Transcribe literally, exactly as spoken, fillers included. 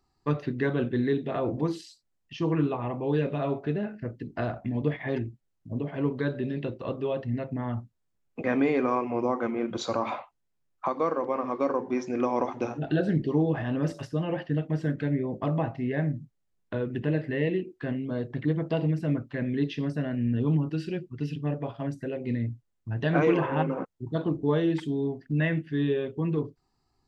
تقعد في الجبل بالليل بقى، وبص شغل العربوية بقى وكده، فبتبقى موضوع حلو. موضوع حلو بجد إن أنت تقضي وقت هناك معاه. جميل، اه الموضوع جميل بصراحة. هجرب، انا هجرب بإذن الله واروح ده. لا لازم تروح يعني، بس أصلا أنا رحت هناك مثلا كام يوم، أربع أيام، بثلاث ليالي. كان التكلفة بتاعته مثلا ما كملتش مثلا يوم، هتصرف هتصرف أربع خمس تلاف جنيه، وهتعمل كل ايوه حاجة ايوه. وتاكل كويس ونايم في فندق